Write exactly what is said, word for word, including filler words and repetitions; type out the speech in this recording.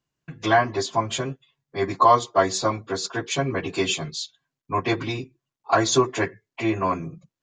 Gland dysfunction may be caused by some prescription medications, notably isotretinoin.